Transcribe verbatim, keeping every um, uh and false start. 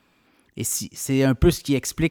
Et si, c'est un peu ce qui explique